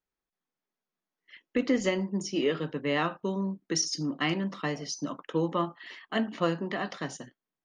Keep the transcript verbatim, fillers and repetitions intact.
Bitte senden Sie Ihre Bewerbung bis zum einunddreißigsten Oktober an folgende Adresse.